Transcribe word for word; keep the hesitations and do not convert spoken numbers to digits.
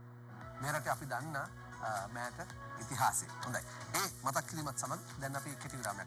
මේ රටේ අපි දන්න මෑත ඉතිහාසය. හොඳයි. ඒ මතක් කිරීමත් සමග දැන් අපි කෙටි විරාමයක්